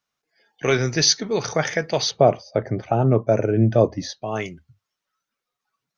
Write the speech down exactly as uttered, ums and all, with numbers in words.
Roedd yn ddisgybl chweched dosbarth ac yn rhan o bererindod i Sbaen.